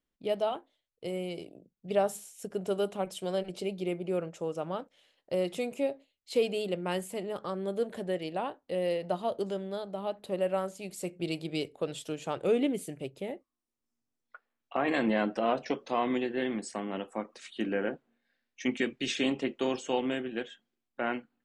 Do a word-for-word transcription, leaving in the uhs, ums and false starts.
Ya da e, biraz sıkıntılı tartışmaların içine girebiliyorum çoğu zaman. E, çünkü şey değilim, ben seni anladığım kadarıyla e, daha ılımlı, daha toleransı yüksek biri gibi konuştuğun şu an. Öyle misin peki? Aynen, yani daha çok tahammül ederim insanlara, farklı fikirlere. Çünkü bir şeyin tek doğrusu olmayabilir. Ben